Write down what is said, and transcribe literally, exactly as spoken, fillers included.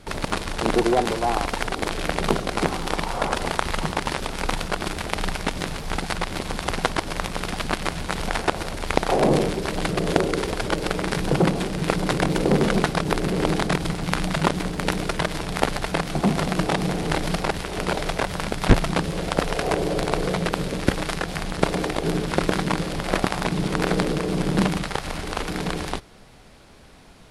untuk yang benar.